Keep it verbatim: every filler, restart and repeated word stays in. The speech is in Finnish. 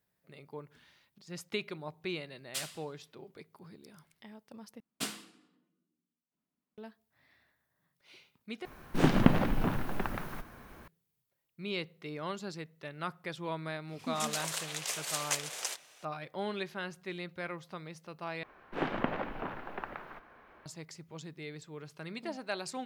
niin kun, se stigma pienenee ja poistuu pikkuhiljaa. Ehdottomasti. Kyllä. Miten miettii, on se sitten Nakke Suomeen mukaan lähtemistä tai, tai OnlyFans-tilin perustamista tai seksipositiivisuudesta, niin mitä sä tällä sun